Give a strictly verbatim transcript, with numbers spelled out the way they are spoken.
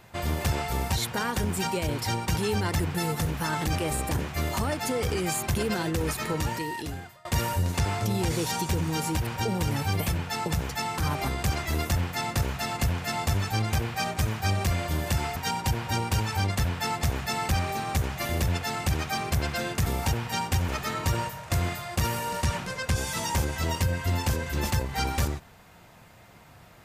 Sparen Sie Geld. GEMA-Gebühren waren gestern. Heute ist gemalos punkt de. Die richtige Musik ohne Wenn und Aber.